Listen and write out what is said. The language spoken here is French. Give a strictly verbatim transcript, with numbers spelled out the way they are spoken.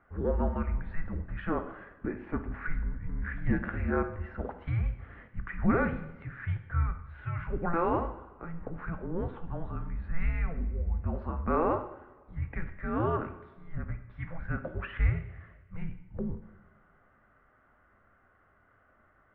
Vraiment dans les musées, donc déjà, ben, ça vous fait une, une vie agréable des sorties. Et puis voilà, il suffit que ce jour-là, à une conférence ou dans un musée ou dans un bar, il y ait quelqu'un qui, avec qui vous accrochez, mais bon,